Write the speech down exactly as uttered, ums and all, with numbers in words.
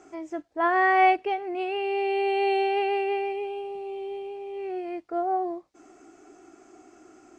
Rise up like an eagle.